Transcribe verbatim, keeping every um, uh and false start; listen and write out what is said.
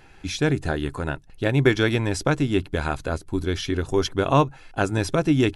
بیشتری تهیه کنند. یعنی به جای نسبت یک به هفت از پودر شیر خشک به آب، از نسبت یک